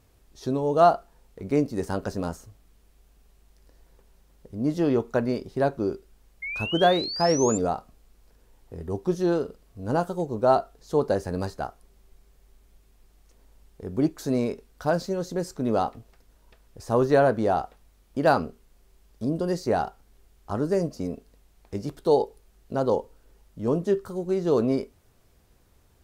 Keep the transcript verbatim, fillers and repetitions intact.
首脳が現地で参加します。にじゅうよっかに開く拡大会合にはろくじゅうななかこくが招待されました。ブリックスに関心を示す国はサウジアラビア、イラン、インドネシア、アルゼンチン、エジプトなどよんじゅっかこく以上に